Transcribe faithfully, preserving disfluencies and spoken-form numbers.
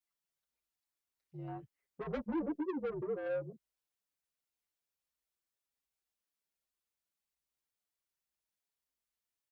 Yeah.